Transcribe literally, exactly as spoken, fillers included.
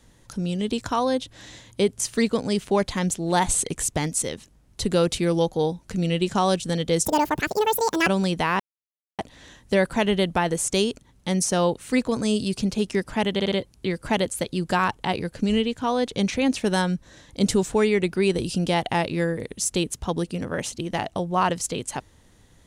community college, it's frequently four times less expensive to go to your local community college than it is to go to a for-profit university. And not only that, they're accredited by the state. And so frequently you can take your credit, your credits that you got at your community college and transfer them into a four-year degree that you can get at your state's public university that a lot of states have.